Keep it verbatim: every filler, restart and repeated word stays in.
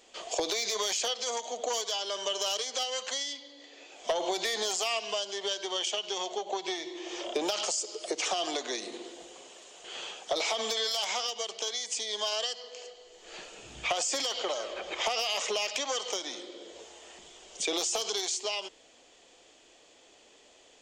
خدای د بشر د حقوقو او د علمبرداري دعوه کوي او په دې نظام باندې بیا د بشر د حقوقو د نقص اتهام لګوي. الحمدلله هغه برتري چې امارت حاصل کړه، هغه اخلاقی برتري چې له صدر اسلام